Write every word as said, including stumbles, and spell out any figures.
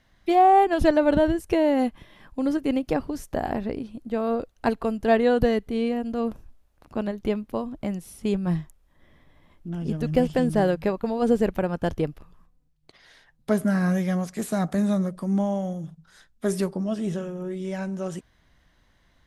Bien, o sea, la verdad es que uno se tiene que ajustar y yo, al contrario de ti, ando con el tiempo encima. No, ¿Y yo me tú qué has imagino. pensado? ¿Qué- ¿Cómo vas a hacer para matar tiempo? Pues nada, digamos que estaba pensando como, pues yo como si soy ando así